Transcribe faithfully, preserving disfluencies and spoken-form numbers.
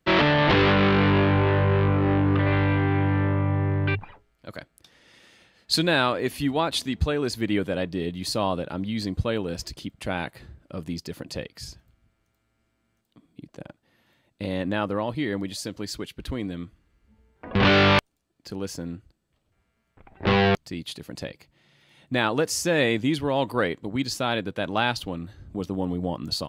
Okay. So now, if you watch the playlist video that I did, you saw that I'm using playlist to keep track of these different takes. Mute that. And now they're all here, and we just simply switch between them to listen to each different take. Now, let's say these were all great, but we decided that that last one was the one we want in the song.